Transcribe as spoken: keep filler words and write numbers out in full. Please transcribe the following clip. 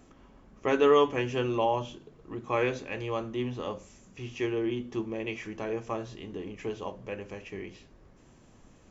federal pension laws requires anyone deemed a fiduciary to manage retirement funds in the interests of beneficiaries